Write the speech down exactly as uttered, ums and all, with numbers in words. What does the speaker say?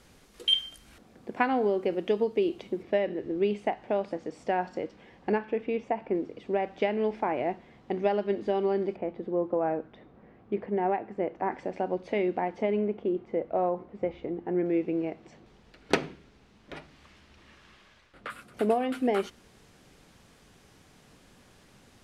The panel will give a double beep to confirm that the reset process has started, and after a few seconds its red general fire and relevant zonal indicators will go out. You can now exit access level two by turning the key to O position and removing it. For more information